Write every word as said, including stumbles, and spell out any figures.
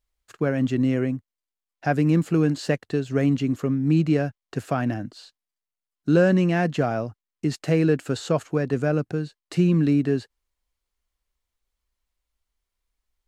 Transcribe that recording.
software engineering, having influenced sectors ranging from media to finance. Learning Agile is tailored for software developers, team leaders,